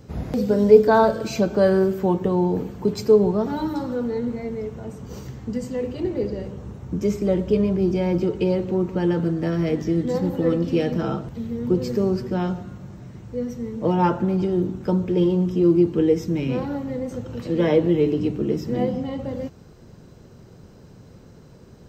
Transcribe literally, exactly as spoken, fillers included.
इस बंदे का शक्ल फोटो कुछ तो होगा। हाँ हाँ हाँ मैम है मेरे पास, जिस लड़के ने भेजा है जिस लड़के ने भेजा है जो एयरपोर्ट वाला बंदा है जो जिसने फ़ोन किया था, कुछ तो उसका। Yes ma'am. और आपने जो कंप्लेन की होगी पुलिस में, हाँ मैंने सब कुछ, रायबरेली की पुलिस में। मैं, मैं